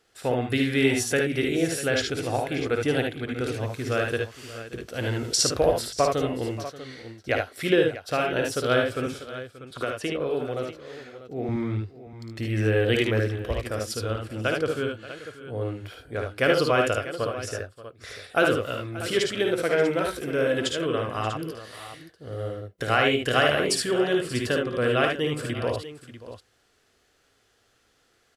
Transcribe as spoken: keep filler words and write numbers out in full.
vom w w w punkt steady punkt de slash bisselhockey oder direkt über die Bisselhockey-Seite mit einem Support-Button und ja, viele zahlen eins, zwei, drei, fünf, sogar zehn Euro im Monat, um diese regelmäßigen Podcasts zu hören. Vielen Dank dafür und ja, gerne so weiter. Das freut mich sehr. Also, ähm, vier Spiele in der vergangenen Nacht in der N H L oder am Abend. Äh, drei drei eins Führungen für die Tampa Bay Lightning, für die Boston